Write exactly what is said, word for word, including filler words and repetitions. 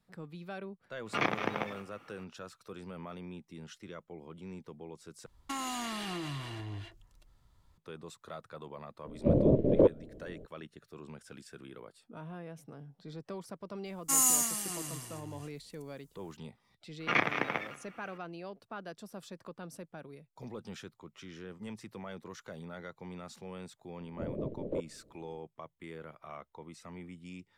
vývaru. Tajú samozrejme len za ten čas, ktorý sme mali my, tie štyri a pol hodiny, to bolo cca. To je dosť krátka doba na to, aby sme to privedli k tej kvalite, ktorú sme chceli servírovať. Aha, jasné. Čiže to už sa potom nehodnotí, ako ste potom z toho mohli ešte uvariť. To už nie. Čiže je separovaný odpad a čo sa všetko tam separuje? Kompletne všetko. Čiže Nemci to majú troška inak ako my na Slovensku. Oni majú dokopy sklo, papier a kovy sa mi vidí.